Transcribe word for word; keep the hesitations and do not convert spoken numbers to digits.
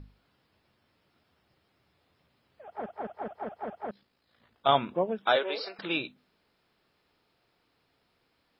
Um, I recently,